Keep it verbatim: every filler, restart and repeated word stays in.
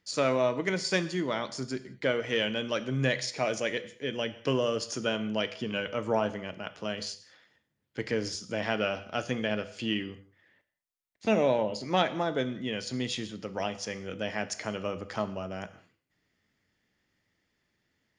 So uh, we're gonna send you out to d- go here, and then like the next cut is like it, it like blurs to them like you know arriving at that place because they had a I think they had a few. I don't know what it was. It might might have been you know some issues with the writing that they had to kind of overcome by that.